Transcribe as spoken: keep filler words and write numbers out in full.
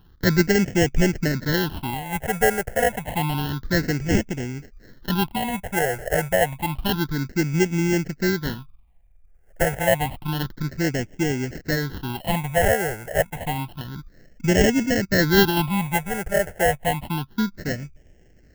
I began to repent my gravity, which had been the cause of so many unpleasant happenings, and with many tears I begged and pleaded him to admit me into favor. As lovers cannot control their furious jealousy, and vowed at the same time that I would not by word or deed give him cause for offense in the future.